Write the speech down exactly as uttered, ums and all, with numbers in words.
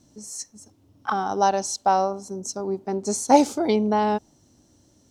Uh, a lot of spells, and so we've been deciphering them.